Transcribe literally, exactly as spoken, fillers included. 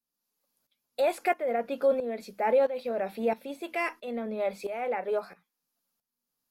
Es catedrático universitario de Geografía Física en la Universidad de La Rioja.